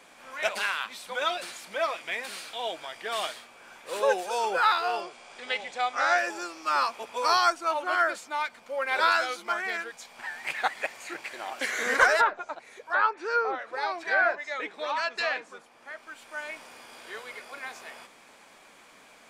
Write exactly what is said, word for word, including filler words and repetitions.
For real. You smell it? Smell it, man. Oh my God. Oh, oh, oh. Did it make your tongue burn? Oh, it's his mouth. Oh, oh, it's oh, look at the snot pouring out of his nose, Mark Hendricks. God, that's freaking awesome. Round two. All right, round two. Here we go. He got that. Pepper spray. Here we go. What did I say?